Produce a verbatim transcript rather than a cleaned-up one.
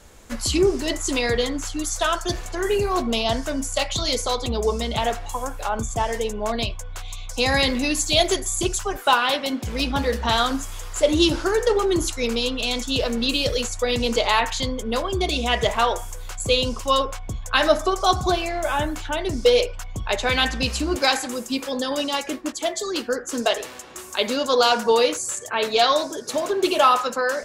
Two Good Samaritans who stopped a thirty-year-old man from sexually assaulting a woman at a park on Saturday morning. Heron, who stands at six foot five and three hundred pounds, said he heard the woman screaming and he immediately sprang into action, knowing that he had to help, saying, quote, "I'm a football player, I'm kind of big. I try not to be too aggressive with people knowing I could potentially hurt somebody. I do have a loud voice. I yelled, told him to get off of her,